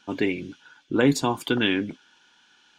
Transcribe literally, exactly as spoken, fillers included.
Ardeen, late afternoon.